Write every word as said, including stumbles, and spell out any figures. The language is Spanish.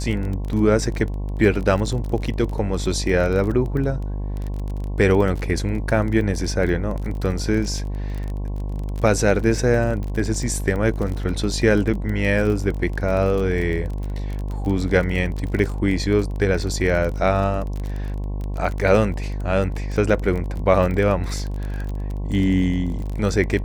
sin duda hace que perdamos un poquito como sociedad la brújula, pero bueno, que es un cambio necesario, ¿no? Entonces, pasar de, esa, de ese sistema de control social de miedos, de pecado, de juzgamiento y prejuicios de la sociedad a, a, ¿a dónde? ¿A dónde? Esa es la pregunta, ¿para dónde vamos? Y no sé qué